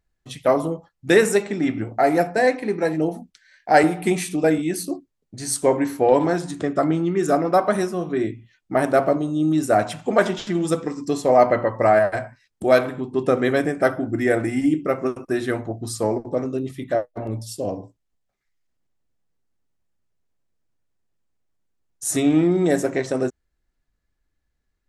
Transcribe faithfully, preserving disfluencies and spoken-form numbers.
causa um desequilíbrio. Aí até equilibrar de novo, aí quem estuda isso descobre formas de tentar minimizar. Não dá para resolver, mas dá para minimizar. Tipo como a gente usa protetor solar para ir para a praia, o agricultor também vai tentar cobrir ali para proteger um pouco o solo, para não danificar muito o solo. Sim, essa questão das